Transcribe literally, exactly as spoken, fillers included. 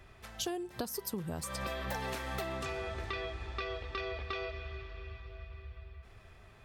Schön, dass du zuhörst.